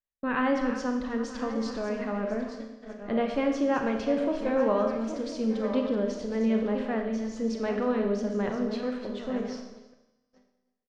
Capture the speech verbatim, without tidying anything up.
My eyes would sometimes tell the story, however, and I fancy that my tearful farewells must have seemed ridiculous to many of my friends, since my going was of my own cheerful choice.